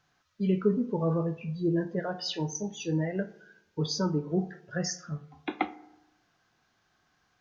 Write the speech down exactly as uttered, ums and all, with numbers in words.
Il est connu pour avoir étudié l'interaction fonctionnelle au sein des groupes restreints.